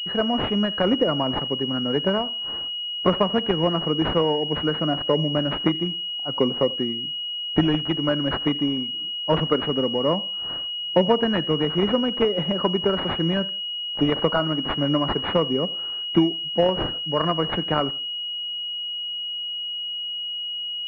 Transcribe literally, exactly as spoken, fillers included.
Ήρεμος είμαι καλύτερα μάλιστα από ό,τι ήμουν νωρίτερα. Προσπαθώ και εγώ να φροντίσω, όπως λες, τον εαυτό μου, μένω σπίτι. Ακολουθώ τη, τη λογική του μένουμε σπίτι όσο περισσότερο μπορώ. Οπότε ναι, το διαχειρίζομαι και έχω μπει τώρα στο σημείο, και γι' αυτό κάνουμε και το σημερινό μας επεισόδιο, του πώς μπορώ να βοηθήσω κι άλλους.